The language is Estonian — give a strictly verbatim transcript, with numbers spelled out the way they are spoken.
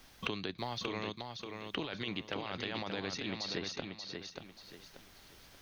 tundeid maha surunud, tuleb mingite vanade jamadega silmitsi seista.